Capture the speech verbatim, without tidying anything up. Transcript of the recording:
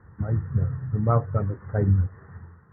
mildness, remarks, and kindness.